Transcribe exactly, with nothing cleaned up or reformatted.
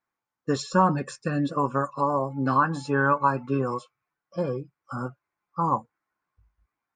This sum extends over all non-zero ideals A of O.